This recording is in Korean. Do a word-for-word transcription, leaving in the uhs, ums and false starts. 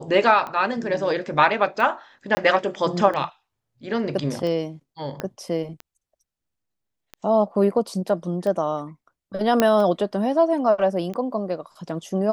내가, 나는 그래서 음, 이렇게 말해봤자 그냥 내가 좀 음, 버텨라. 이런 느낌이야. 그치, 어, 그치. 아, 그 이거 진짜 문제다. 왜냐면 어쨌든 회사 생활에서 인간관계가 가장